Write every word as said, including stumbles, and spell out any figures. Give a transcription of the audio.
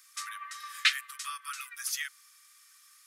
Esto va para los de siempre.